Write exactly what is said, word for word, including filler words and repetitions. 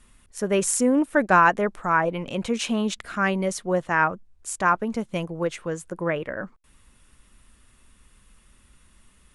So they soon forgot their pride and interchanged kindness without stopping to think which was the greater.